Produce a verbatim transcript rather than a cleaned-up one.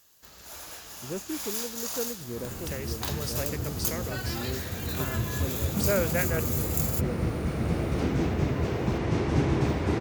Okay, it's almost like a cup of Starbucks. Um, so that note.